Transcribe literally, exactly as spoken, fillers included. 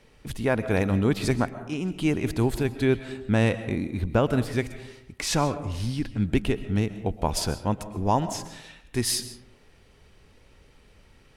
heeft hij, ja, dat heb hij nog nooit gezegd, maar één keer heeft de hoofdredacteur mij gebeld en heeft gezegd, ik zou hier een beetje mee oppassen. Want, want het is...